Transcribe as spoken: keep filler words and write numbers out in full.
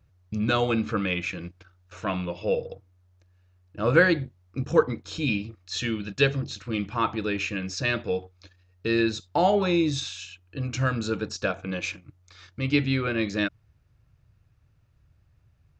no information from the whole. Now, a very important key to the difference between population and sample is always in terms of its definition. Let me give you an example.